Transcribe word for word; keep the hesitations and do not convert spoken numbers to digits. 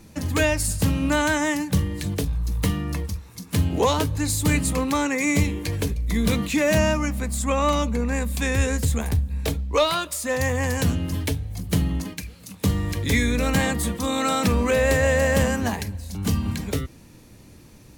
Rest tonight. What the sweets for money? You don't care if it's wrong and if it's right. Roxanne, you don't have to put on a red light.